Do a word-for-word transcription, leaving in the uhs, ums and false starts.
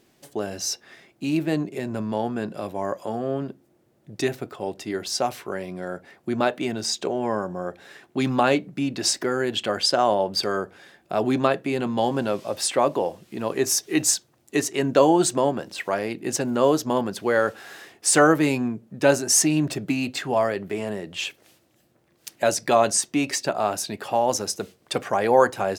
selfless, even in the moment of our own difficulty or suffering, or we might be in a storm, or we might be discouraged ourselves, or uh, we might be in a moment of, of struggle. You know, it's it's it's in those moments, right? It's in those moments where serving doesn't seem to be to our advantage, as God speaks to us and He calls us to, to prioritize